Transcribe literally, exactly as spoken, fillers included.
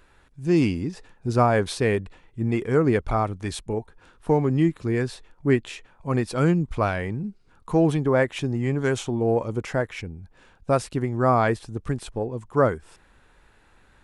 These, as I have said in the earlier part of this book, form a nucleus which, on its own plane, calls into action the universal law of attraction, thus giving rise to the principle of growth.